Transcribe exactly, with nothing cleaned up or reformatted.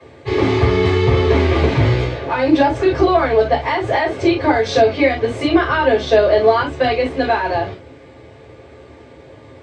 I'm Jessica Cloran with the S S T Car Show here at the SEMA Auto Show in Las Vegas, Nevada.